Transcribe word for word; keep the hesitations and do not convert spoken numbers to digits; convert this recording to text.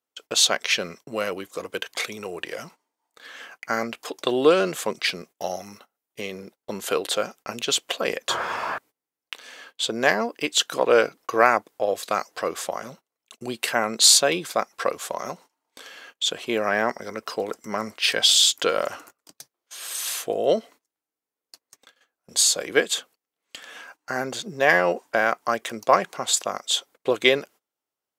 a section where we've got a bit of clean audio and put the learn function on in Unfilter and just play it. So now it's got a grab of that profile. We can save that profile. So here I am, I'm going to call it Manchester four and save it. And now uh, I can bypass that plugin